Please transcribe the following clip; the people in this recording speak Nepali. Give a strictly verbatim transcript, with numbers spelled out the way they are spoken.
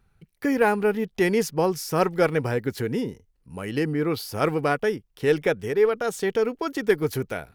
निकै राम्ररी टेनिस बल सर्भ गर्ने भएको छु नि। मैले मेरो सर्भबाटै खेलका धेरैवटा सेटहरू पो जितेको छु त।